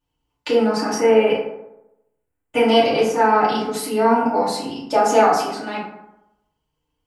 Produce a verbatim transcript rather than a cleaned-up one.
que nos hace tener esa ilusión o si, ya sea, o si es una